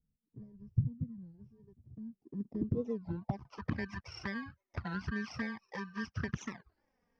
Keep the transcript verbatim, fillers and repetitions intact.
L'industrie de l'énergie électrique est composée d'une partie production, transmission et distribution.